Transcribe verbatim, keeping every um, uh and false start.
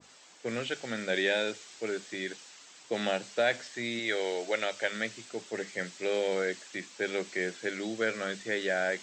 ¿tú nos recomendarías, por decir, tomar taxi? O bueno, acá en México, por ejemplo, existe lo que es el Uber, no sé si allá